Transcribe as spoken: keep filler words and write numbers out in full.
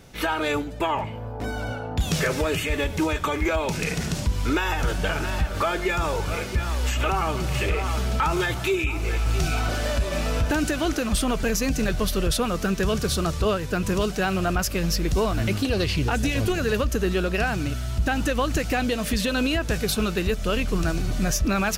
Dammi un po'! Che voi siete due coglioni! Merda! Coglioni! Stronzi! Allecchini! Tante volte non sono presenti nel posto dove sono, tante volte sono attori, tante volte hanno una maschera in silicone. E chi lo decide? Addirittura delle volte degli ologrammi. Tante volte cambiano fisionomia perché sono degli attori con una, una, una maschera